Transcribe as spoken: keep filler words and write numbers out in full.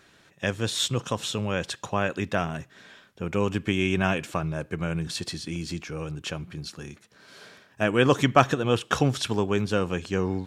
ever snuck off somewhere to quietly die, there would already be a United fan there bemoaning City's easy draw in the Champions League. Uh, we're looking back at the most comfortable of wins over your